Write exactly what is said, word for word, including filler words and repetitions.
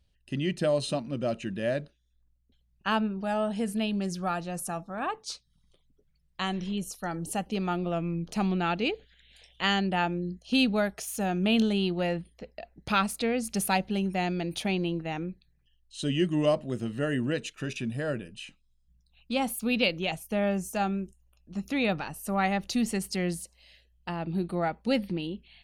Can you tell us something about your dad? Um, well, his name is Raja Selvaraj, and he's from Satyamangalam, Tamil Nadu. And um, he works uh, mainly with pastors, discipling them and training them. So you grew up with a very rich Christian heritage. Yes, we did. Yes, there's um, the three of us. So I have two sisters um, who grew up with me.